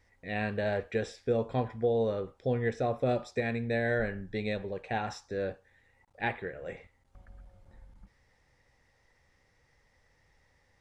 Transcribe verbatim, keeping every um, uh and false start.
and uh, just feel comfortable of pulling yourself up, standing there, and being able to cast uh, accurately.